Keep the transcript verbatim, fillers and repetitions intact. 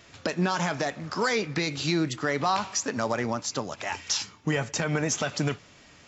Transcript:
but not have that great, big, huge gray box that nobody wants to look at. We have ten minutes left in the